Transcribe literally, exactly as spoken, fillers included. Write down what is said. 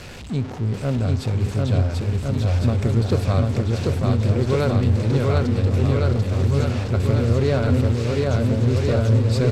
in cui andarsi a rifugiare, ma anche questo fatto, questo fatto regolarmente, regolarmente, regolarmente, la Floriana, la Floriana,